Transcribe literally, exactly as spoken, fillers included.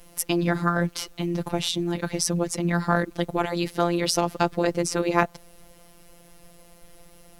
in your heart, and the question like, okay, so what's in your heart? Like, what are you filling yourself up with? And so we have